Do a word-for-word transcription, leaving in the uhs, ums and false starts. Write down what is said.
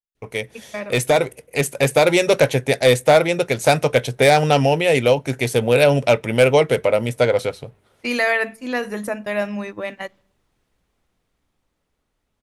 Porque Sí, claro. estar, est- estar viendo cachetea- estar viendo que el santo cachetea a una momia y luego que, que se muere a un- al primer golpe, para mí está gracioso. Sí, la verdad, sí, las del santo eran muy buenas.